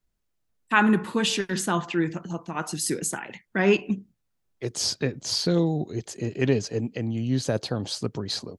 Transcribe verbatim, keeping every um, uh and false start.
having to push yourself through th- thoughts of suicide, right? It's, it's so, it's, it, it is. And, and you use that term slippery slope.